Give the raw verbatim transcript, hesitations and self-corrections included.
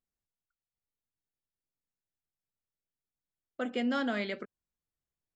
¿Por qué no, Noelia?